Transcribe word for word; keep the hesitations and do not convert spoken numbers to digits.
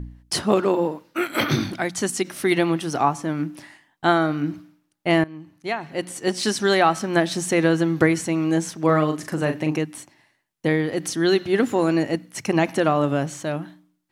total artistic freedom, which was awesome. Um, and yeah, it's it's just really awesome that Shiseido's embracing this world, because I think it's there it's really beautiful and it, it's connected all of us. So